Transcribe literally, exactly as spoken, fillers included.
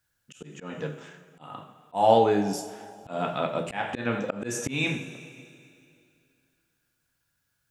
Actually joined him. Um, All is uh, a, a captain of, of this team.